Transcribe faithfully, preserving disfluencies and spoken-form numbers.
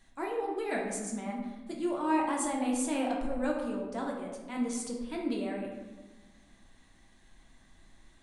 Are you aware, Missus Mann, that you are, as I may say, a parochial delegate and a stipendiary